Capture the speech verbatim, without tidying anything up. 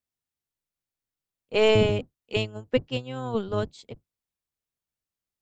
Eh, en un pequeño lodge